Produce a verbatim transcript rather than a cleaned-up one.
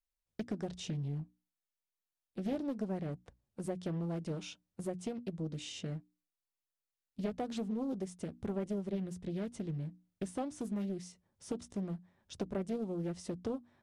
и к огорчению. Верно говорят, за кем молодежь, за тем и будущее. Я также в молодости проводил время с приятелями, и сам сознаюсь, собственно, что проделывал я все то,